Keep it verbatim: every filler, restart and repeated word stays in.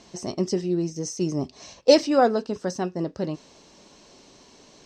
and interviewees this season. If you are looking for something to put in